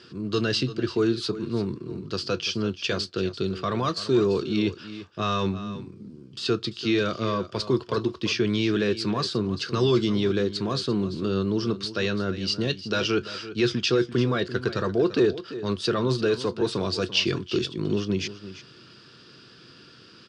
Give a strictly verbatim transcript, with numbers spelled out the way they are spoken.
доносить приходится ну, достаточно часто эту информацию, и а, все-таки, а, поскольку продукт еще не является массовым, технология не является массовым, нужно постоянно объяснять. Даже если человек понимает, как это работает, он все равно задается вопросом, а зачем? То есть ему нужно еще...